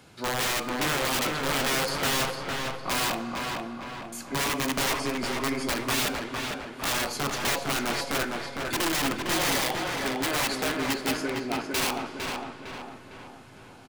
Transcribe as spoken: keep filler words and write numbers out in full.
Uh, the real lot of travel stuff, um, scrub unboxings and things like that. Uh, so it's about time I start, I start getting on the ball and really start to get these things knocked out.